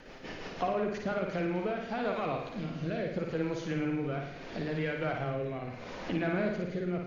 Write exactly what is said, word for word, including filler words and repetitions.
قولك ترك المباح هذا غلط، لا يترك المسلم المباح الذي أباحه الله، إنما يترك المكروه.